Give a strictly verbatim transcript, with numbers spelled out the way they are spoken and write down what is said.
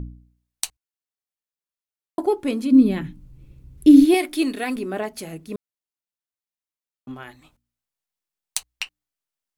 Ko penjinia iyer kin rangi marachar gi mane.